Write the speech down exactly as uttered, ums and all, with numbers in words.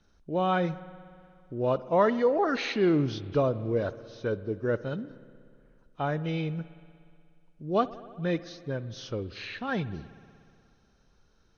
"Why, what are your shoes done with?" said the Gryphon. "I mean, what makes them so shiny?"